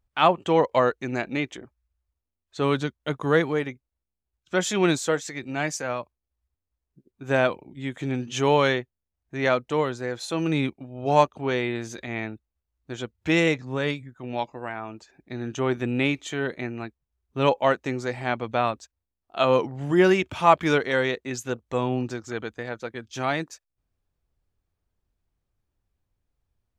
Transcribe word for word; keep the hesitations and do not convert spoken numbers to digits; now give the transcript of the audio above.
outdoor art in that nature. So it's a, a great way to, especially when it starts to get nice out, that you can enjoy the outdoors. They have so many walkways, and there's a big lake you can walk around and enjoy the nature and like little art things they have about. A really popular area is the Bones exhibit. They have like a giant